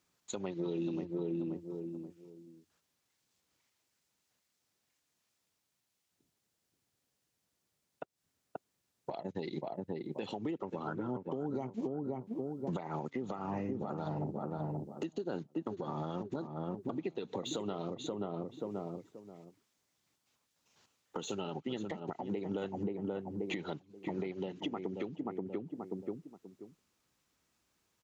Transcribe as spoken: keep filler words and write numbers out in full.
cho mọi người mọi người mọi người mọi người vợ thì vợ thì tôi không biết trong vợ đó cố gắng cố gắng cố gắng vào cái vai gọi là gọi là tức tức là tức trong vợ nó nó biết cái từ persona persona persona persona persona là một cái nhân cách mà ông đem lên ông đem lên ông đem truyền hình ông đem lên trước mặt công chúng trước mặt công chúng trước mặt công chúng trước mặt công chúng